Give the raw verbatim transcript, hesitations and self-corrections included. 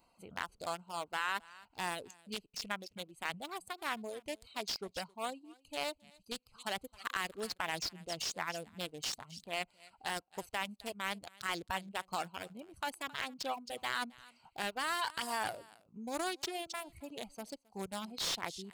این رفتارها و ایشون هم یک نویسنده هستن در مورد تجربه هایی که یک حالت تعرض براشون داشتن و نوشتن که گفتن که من قلباً این کارها رو نمیخواستم انجام بدم و مراجعه من خیلی احساس گناه شدید